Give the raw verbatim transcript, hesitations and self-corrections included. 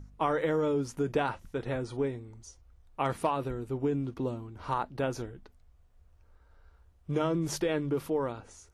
Our arrow's the death that has wings, our father the wind-blown hot desert. None stand before us,